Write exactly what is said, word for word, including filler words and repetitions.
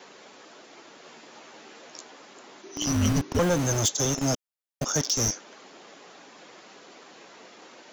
И мини-поле для настольного хоккея.